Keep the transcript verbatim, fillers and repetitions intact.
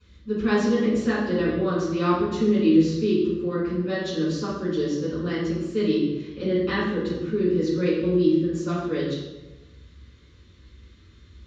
The President accepted at once the opportunity to speak before a convention of suffragists in Atlantic City in an effort to prove his great belief in suffrage.